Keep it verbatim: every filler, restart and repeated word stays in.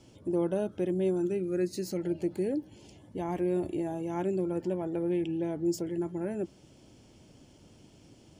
இதோட பெருமையை வந்து விவரித்து சொல்கிறதுக்கு யாரும் யாரும் இந்த உலகத்தில் வல்லவரே இல்லை அப்படின்னு சொல்லிட்டு என்ன பண்ணுறாரு,